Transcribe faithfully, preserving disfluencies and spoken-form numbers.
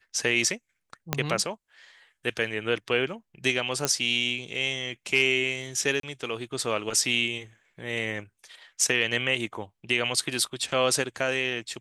se dice que Ujú. pasó, dependiendo del pueblo. Digamos así, eh, qué seres mitológicos o algo así eh, se ven en México. Digamos que yo he escuchado acerca del